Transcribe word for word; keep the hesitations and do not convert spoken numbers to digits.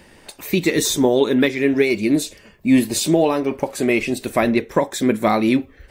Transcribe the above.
theta is small and measured in radians, use the small angle approximations to find the approximate value